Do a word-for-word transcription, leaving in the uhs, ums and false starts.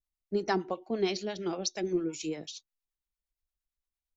ni tampoc coneix les noves tecnologies.